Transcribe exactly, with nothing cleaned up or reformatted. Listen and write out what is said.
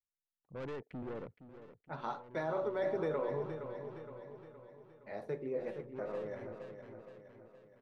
और ये क्लियर है, क्लियर है, क्लियर हाथ पैरों पे मैं क्यों दे रहा हूँ? ऐसे क्लियर कैसे करोगे यार?